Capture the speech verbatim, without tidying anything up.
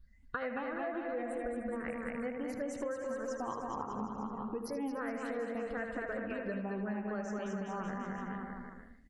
I have been ready here every night, and if this misfortune was fall upon me, would soon as I should have been captured by you, then my winning less name and honor.